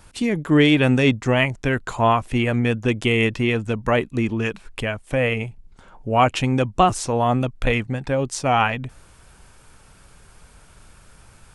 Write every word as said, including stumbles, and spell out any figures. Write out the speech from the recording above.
He agreed, and they drank their coffee amid the gaiety of the brightly lit cafe, watching the bustle on the pavement outside.